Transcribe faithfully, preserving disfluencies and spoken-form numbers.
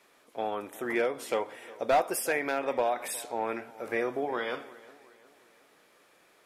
on three point oh, so about the same out of the box on available RAM.